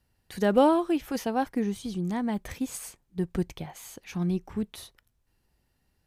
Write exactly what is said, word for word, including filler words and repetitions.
Tout d'abord, il faut savoir que je suis une amatrice de podcasts. J'en écoute